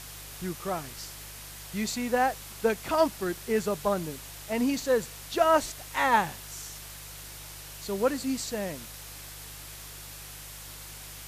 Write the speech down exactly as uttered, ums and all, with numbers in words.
through Christ. You see that? The comfort is abundant. And he says, just as. So what is he saying?